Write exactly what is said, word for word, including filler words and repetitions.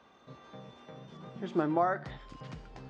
Here's my mark.